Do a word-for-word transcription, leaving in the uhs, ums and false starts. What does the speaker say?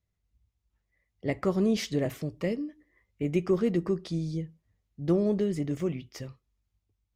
La corniche de la fontaine est décorée de coquilles, d'ondes et de volutes.